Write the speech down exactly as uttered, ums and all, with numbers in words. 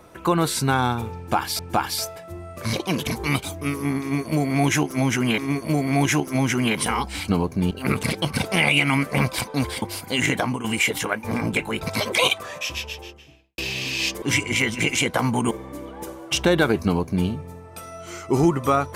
Konosná past. past. Můžu, můžu, ně, můžu, můžu něco? Novotný. Jenom, že tam budu vyšetřovat. Děkuji. Že, že, že, že tam budu. To je David Novotný. Hudba